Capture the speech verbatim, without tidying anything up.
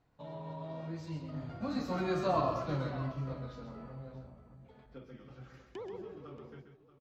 ああ嬉しいね。もしそれでさ、例えば人気になったりしたら